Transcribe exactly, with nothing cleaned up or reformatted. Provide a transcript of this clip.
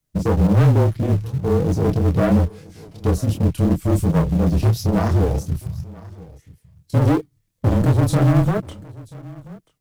die auch in Nürnberg lebt, äh, als ältere Dame, dass ich mit Tour de Feu verwandt bin. Also ich habe es nachher erst erfahren. Sind Sie Enkelsozialhilfe?